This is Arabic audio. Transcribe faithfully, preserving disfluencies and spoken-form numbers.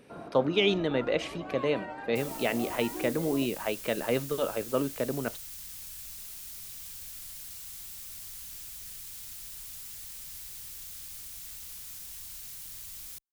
طبيعي ان ما يبقاش فيه كلام، فاهم؟ يعني هيتكلموا ايه؟ هيكل... هيفضل هيفضلوا يتكلموا نفس